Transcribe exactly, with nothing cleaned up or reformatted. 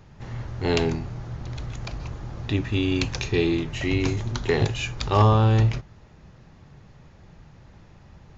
and dpkg dash I